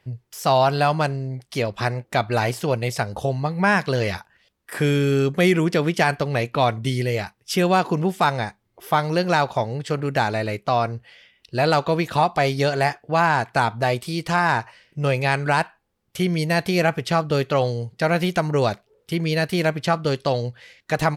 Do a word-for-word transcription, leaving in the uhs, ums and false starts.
ซ้อนแล้วมันเกี่ยวพันกับหลายส่วนในสังคมมากๆเลยอ่ะคือไม่รู้จะวิจารณ์ตรงไหนก่อนดีเลยอ่ะเชื่อว่าคุณผู้ฟังอ่ะฟังเรื่องราวของชวนดูดะหลายๆตอนแล้วเราก็วิเคราะห์ไปเยอะแล้วว่าตราบใดที่ถ้าหน่วยงานรัฐที่มีหน้าที่รับผิดชอบโดยตรงเจ้าหน้าที่ตำรวจที่มีหน้าที่รับผิดชอบโดยตรงกระท